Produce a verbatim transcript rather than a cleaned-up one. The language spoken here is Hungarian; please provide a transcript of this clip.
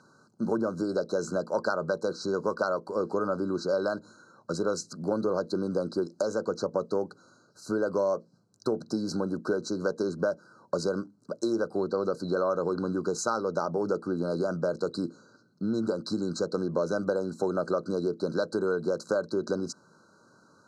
hogyan védekeznek, akár a betegségek, akár a koronavírus ellen, azért azt gondolhatja mindenki, hogy ezek a csapatok, főleg a top tíz mondjuk költségvetésbe, azért évek óta odafigyel arra, hogy mondjuk egy szállodába oda küldjön egy embert, aki minden kilincset, amiben az embereink fognak lakni, egyébként letörölget, fertőtlenít.